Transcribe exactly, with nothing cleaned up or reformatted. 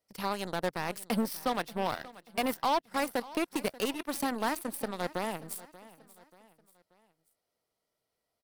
Italian leather bags, and so much more. And it's all priced at fifty to eighty percent less than similar brands.